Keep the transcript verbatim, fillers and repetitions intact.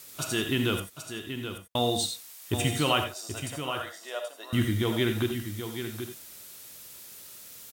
in the in the falls. If you feel like if you feel like you could go get a good you could go get a good